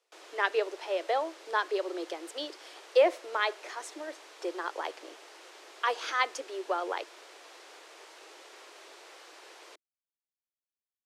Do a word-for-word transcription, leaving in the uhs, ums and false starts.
not be able to pay a bill, not be able to make ends meet, if my customers did not like me. I had to be well liked.